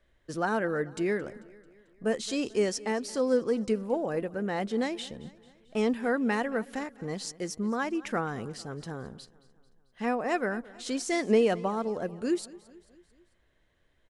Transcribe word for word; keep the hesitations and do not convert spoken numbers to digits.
Louderer dearly, but she is absolutely devoid of imagination, and her matter-of-factness is mighty trying sometimes. However, she sent me a bottle of goose